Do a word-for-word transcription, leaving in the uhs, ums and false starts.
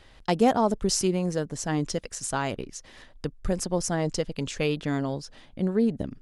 I get all the proceedings of the scientific societies, the principal scientific and trade journals, and read them.